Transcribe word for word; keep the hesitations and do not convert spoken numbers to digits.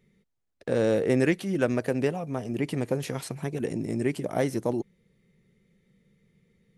آه انريكي لما كان بيلعب مع انريكي ما كانش احسن حاجه، لان انريكي عايز يطلع